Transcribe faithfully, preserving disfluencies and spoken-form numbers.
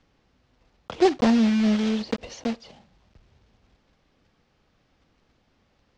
К любому можешь записать.